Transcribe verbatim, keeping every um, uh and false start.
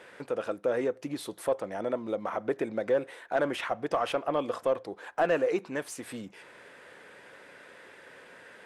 انت دخلتها هي بتيجي صدفة. يعني انا لما حبيت المجال انا مش حبيته عشان انا اللي اخترته، انا لقيت نفسي فيه.